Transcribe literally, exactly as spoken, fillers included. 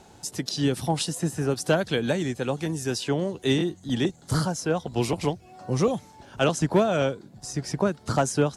C'était qui franchissait ces obstacles. Là, il est à l'organisation et il est traceur. Bonjour Jean. Bonjour. Alors c'est quoi, euh, c'est, c'est quoi être traceur ?